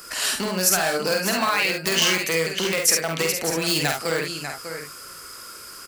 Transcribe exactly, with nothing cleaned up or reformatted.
ну не знаю, немає де жити, туляться там десь по руїнах.